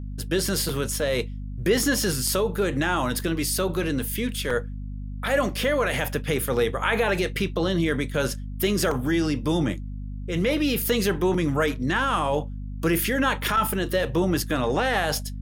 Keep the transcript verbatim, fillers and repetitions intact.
businesses would say, business is so good now and it's going to be so good in the future. I don't care what I have to pay for labor. I got to get people in here because things are really booming. And maybe if things are booming right now, but if you're not confident that boom is going to last,